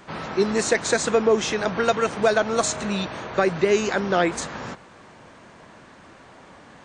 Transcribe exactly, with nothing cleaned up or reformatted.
In this excess of emotion, and blubbereth well and lustily by day and night,